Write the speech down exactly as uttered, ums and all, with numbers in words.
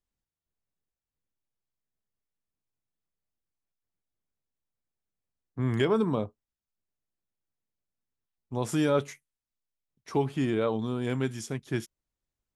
Hı, yemedin mi? Nasıl ya? Ç- Çok iyi ya. Onu yemediysen kes.